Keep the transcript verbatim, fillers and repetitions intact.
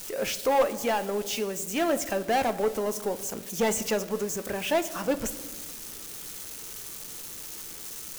что я научилась делать, когда работала с голосом. Я сейчас буду изображать, а вы...